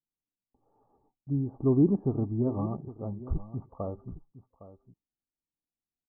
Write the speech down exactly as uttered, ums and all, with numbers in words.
Die slowenische Riviera ist ein Küstenstreifen.